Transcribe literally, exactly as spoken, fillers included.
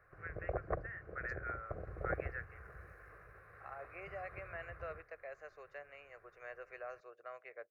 आगे जाके मैंने तो अभी तक ऐसा सोचा नहीं है कुछ। मैं तो फिलहाल सोच रहा हूँ कि एक